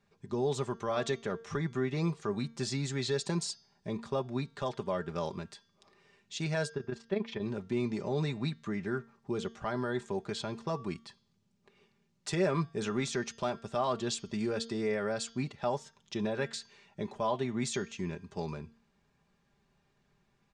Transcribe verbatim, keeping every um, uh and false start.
The goals of her project are pre-breeding for wheat disease resistance and club wheat cultivar development. She has the distinction of being the only wheat breeder who has a primary focus on club wheat. Tim is a research plant pathologist with the U S D A R S Wheat Health, Genetics, and Quality Research Unit in Pullman.